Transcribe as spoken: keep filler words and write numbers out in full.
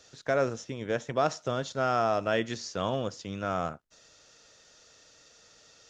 Os caras, assim, investem bastante na, na edição, assim, na,